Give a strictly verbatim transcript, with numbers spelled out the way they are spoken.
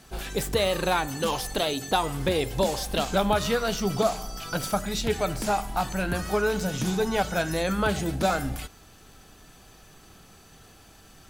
És terra nostra i també vostra. La màgia de jugar ens fa créixer i pensar. Aprenem quan ens ajuden i aprenem ajudant.